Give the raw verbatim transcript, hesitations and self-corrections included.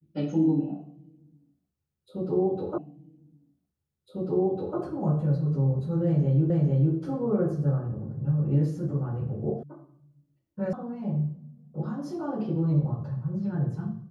네 궁금해요. 저도 똑같 저도 똑같은 것 같아요. 저도. 저는 이제 유 이제 유튜브를 진짜 많이 보거든요. 릴스도 많이 보고. 그래서 하루에 뭐 한 시간은 기본인 것 같아요. 한 시간 이상?